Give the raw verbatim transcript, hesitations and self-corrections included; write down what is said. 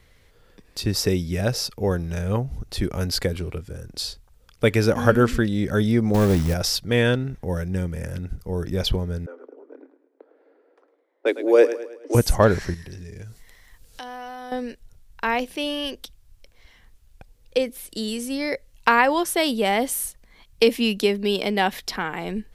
to say yes or no to unscheduled events? Like, is it harder um, for you? Are you more of a yes man or a no man or yes woman? Like, what what's harder for you to do? Um, I think it's easier. I will say yes if you give me enough time.